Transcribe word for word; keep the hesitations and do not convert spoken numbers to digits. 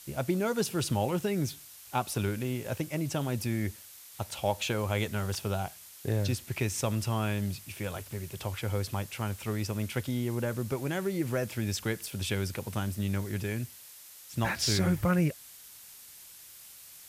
I'd be nervous for smaller things. Absolutely. I think anytime I do a talk show, I get nervous for that. Yeah. Just because sometimes you feel like maybe the talk show host might try to throw you something tricky or whatever. But whenever you've read through the scripts for the shows a couple of times and you know what you're doing, it's not That's too... so funny.